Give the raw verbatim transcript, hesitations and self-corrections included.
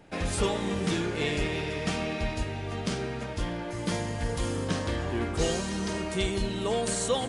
som du är. Du kom till oss som